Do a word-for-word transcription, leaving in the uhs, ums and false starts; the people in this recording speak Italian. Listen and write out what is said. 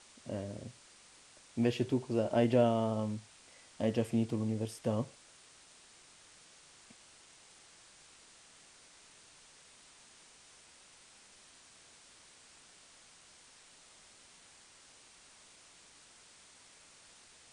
Eh, invece tu cosa, hai già, hai già finito l'università?